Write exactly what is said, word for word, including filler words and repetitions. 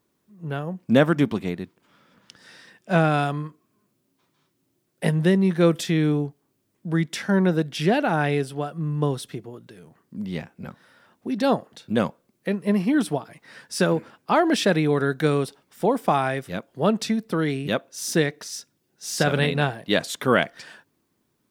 No. Never duplicated. Um, and then you go to Return of the Jedi is what most people would do. Yeah, no. We don't. No. And and here's why. So our machete order goes four, five, yep. one, two, three, yep. six, seven, seven eight, nine. Yes, correct.